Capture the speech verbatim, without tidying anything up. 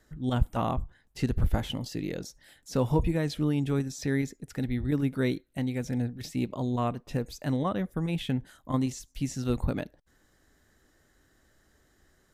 left off to the professional studios. So hope you guys really enjoy this series. It's going to be really great, and you guys are going to receive a lot of tips and a lot of information on these pieces of equipment.